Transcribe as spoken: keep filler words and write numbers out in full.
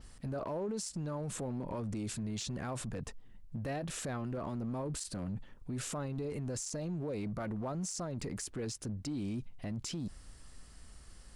and the oldest known form of the Phoenician alphabet, that found on the milestone. We find it in the same way, but one sign to express the D and T.